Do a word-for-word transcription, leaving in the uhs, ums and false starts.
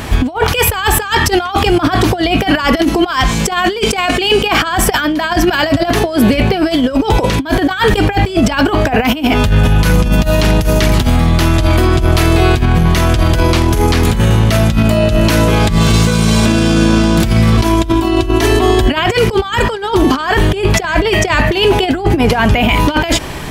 Vote के साथ साथ चुनाव के महत्व को लेकर राजन कुमार चार्ली चैपलिन के हास्य अंदाज में अलग अलग पोस्ट देते हुए लोगों को मतदान के प्रति जागरूक कर रहे हैं। राजन कुमार को लोग भारत के चार्ली चैपलिन के रूप में जानते हैं।